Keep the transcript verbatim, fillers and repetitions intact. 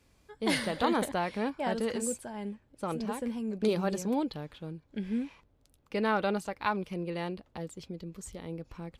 Ja, ich glaube Donnerstag, ne? ja, heute das kann ist gut sein. Sonntag. Ist nee, heute hier. Ist Montag schon. Mhm. Genau, Donnerstagabend kennengelernt, als ich mit dem Bus hier eingeparkt